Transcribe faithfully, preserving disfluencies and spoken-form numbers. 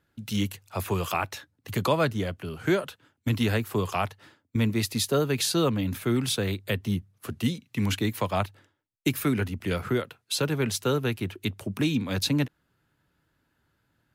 de ikke har fået ret. Det kan godt være, at de er blevet hørt, men de har ikke fået ret. Men hvis de stadigvæk sidder med en følelse af, at de, fordi de måske ikke får ret, ikke føler, at de bliver hørt, så er det vel stadigvæk et, et problem. Og jeg tænker,